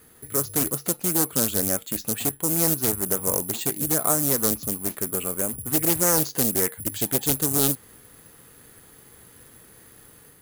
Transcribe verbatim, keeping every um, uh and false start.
prostej ostatniego okrążenia wcisnął się pomiędzy, wydawałoby się, idealnie jadącą dwójkę Gorzowian, wygrywając ten bieg i przypieczętowując